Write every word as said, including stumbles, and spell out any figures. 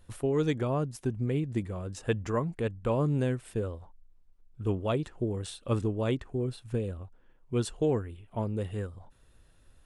before the gods that made the gods had drunk at dawn their fill. The white horse of the White Horse Vale was hoary on the hill.